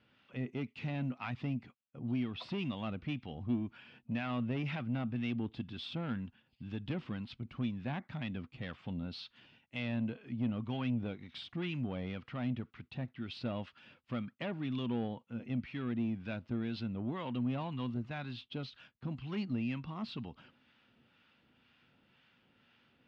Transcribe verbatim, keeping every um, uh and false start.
it, it can, I think, we are seeing a lot of people who now they have not been able to discern the difference between that kind of carefulness and, you know, going the extreme way of trying to protect yourself from every little uh, impurity that there is in the world. And we all know that that is just completely impossible.